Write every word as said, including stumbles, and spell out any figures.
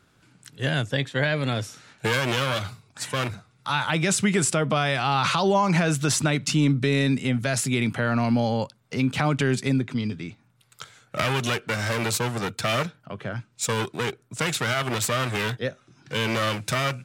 Yeah, thanks for having us. Yeah, yeah, it's fun. I, I guess we could start by uh, how long has the Snipe team been investigating paranormal encounters in the community? I would like to hand this over to Todd. Okay. So, like, thanks for having us on here. Yeah. And um, Todd